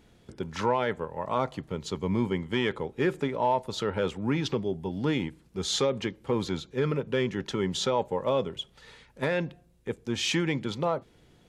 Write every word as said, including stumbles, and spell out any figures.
The driver or occupants of a moving vehicle, if the officer has reasonable belief the subject poses imminent danger to himself or others, and if the shooting does not